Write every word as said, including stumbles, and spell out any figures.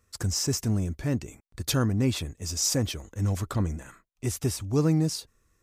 is consistently impending, determination is essential in overcoming them. It's this willingness